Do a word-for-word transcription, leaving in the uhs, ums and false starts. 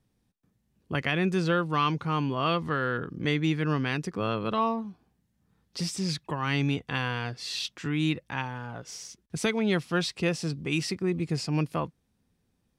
Like, I didn't deserve rom-com love or maybe even romantic love at all. Just this grimy ass, street ass. It's like when your first kiss is basically because someone felt